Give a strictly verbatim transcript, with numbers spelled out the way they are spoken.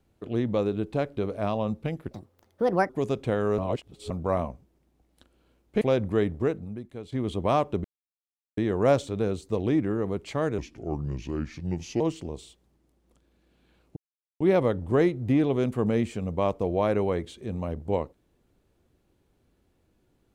by the detective Alan Pinkerton, who had worked with the terrorist Brown. Pinkerton fled Great Britain because he was about to be arrested as the leader of a Chartist organization of socialists. We have a great deal of information about the Wide Awakes in my book.